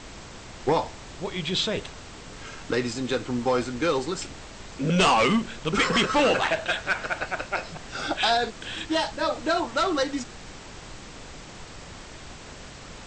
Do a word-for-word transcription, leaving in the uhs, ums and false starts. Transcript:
What? What you just said. Ladies and gentlemen, boys and girls, listen. No, the bit before that. um, yeah, no, no, no, ladies.